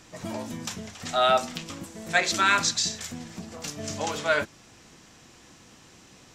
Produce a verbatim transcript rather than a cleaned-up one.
Uh, face masks, always wear